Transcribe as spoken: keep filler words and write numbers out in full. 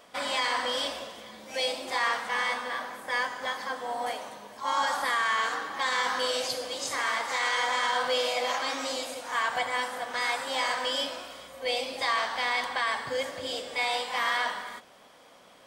ยามิตรเว้นจากการลักทรัพย์และขโมยข้อสามกาเมสุวิชาจาราเวรมณีสิกขาปะทังสมาธิยามิเว้นจากการประพฤติผิดในกาม